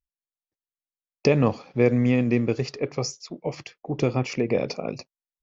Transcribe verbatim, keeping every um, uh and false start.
Dennoch werden mir in dem Bericht etwas zu oft gute Ratschläge erteilt.